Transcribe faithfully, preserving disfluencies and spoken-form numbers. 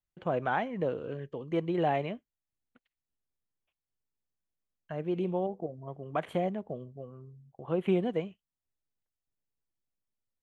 thoải mái, đỡ tốn tiền đi lại nữa. Tại vì đi mô cũng cũng bắt xe nó cũng cũng cũng hơi phiền đó đấy.